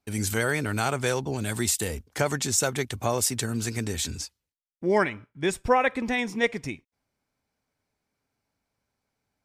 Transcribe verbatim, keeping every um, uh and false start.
Savings vary and are not available in every state. Coverage is subject to policy terms and conditions. Warning, this product contains nicotine.